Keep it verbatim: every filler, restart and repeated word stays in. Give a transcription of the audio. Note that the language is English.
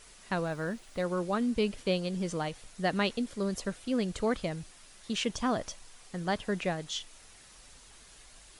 However, there were one big thing in his life that might influence her feeling toward him. He should tell it, and let her judge.